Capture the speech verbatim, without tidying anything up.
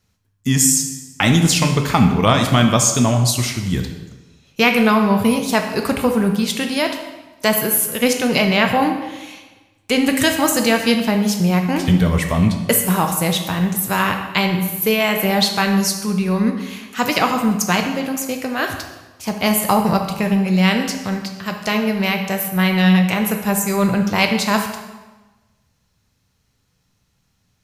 ist einiges schon bekannt, oder? Ich meine, was genau hast du studiert? Ja, genau, Mori. Ich habe Ökotrophologie studiert. Das ist Richtung Ernährung. Den Begriff musst du dir auf jeden Fall nicht merken. Klingt aber spannend. Es war auch sehr spannend. Es war ein sehr, sehr spannendes Studium. Habe ich auch auf dem zweiten Bildungsweg gemacht. Ich habe erst Augenoptikerin gelernt und habe dann gemerkt, dass meine ganze Passion und Leidenschaft